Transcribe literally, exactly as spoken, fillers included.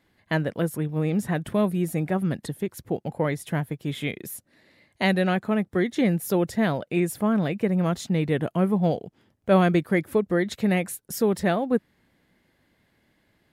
and that Leslie Williams had twelve years in government to fix Port Macquarie's traffic issues. And an iconic bridge in Sawtell is finally getting a much-needed overhaul. Boambi Creek Footbridge connects Sawtell with